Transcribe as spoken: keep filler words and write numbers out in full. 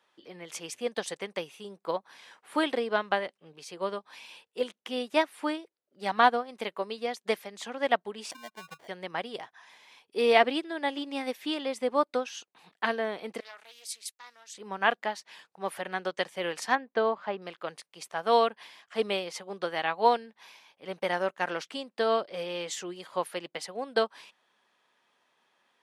En el seiscientos setenta y cinco fue el rey Vamba visigodo el que ya fue llamado, entre comillas, defensor de la Purísima Concepción de María, eh, abriendo una línea de fieles devotos a la, entre los reyes hispanos y monarcas como Fernando tercero el Santo, Jaime el Conquistador, Jaime segundo de Aragón, el emperador Carlos quinto, eh, su hijo Felipe segundo.